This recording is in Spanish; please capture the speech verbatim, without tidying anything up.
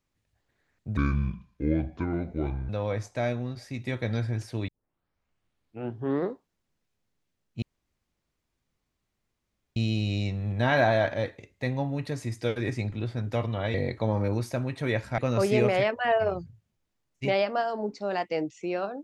del otro cuando está en un sitio que no es el suyo. Ujú. Y nada, eh, tengo muchas historias incluso en torno a ello. Eh, como me gusta mucho viajar, he Oye, conocido me ha gente. llamado, me ha llamado mucho la atención